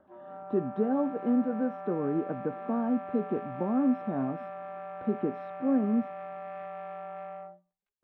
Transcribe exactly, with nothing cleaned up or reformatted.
to delve into the story of the Phi Pickett Barnes House, Pickett Springs,